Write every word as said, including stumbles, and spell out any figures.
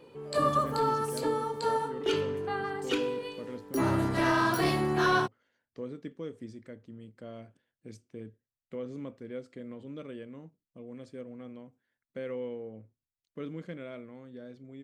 Mucha gente ni siquiera lo toca, y ahora que lo estamos todo ese tipo de física, química, este, todas esas materias que no son de relleno, algunas sí, algunas no, pero pues muy general, ¿no? Ya es muy